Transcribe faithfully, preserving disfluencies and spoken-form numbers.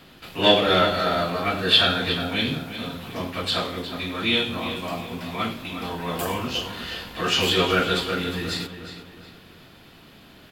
l'obra a la banda deixada en aquell moment, vam pensar que continuaria, no el vam continuar, i per les raons, però això els hi ha obert experiència.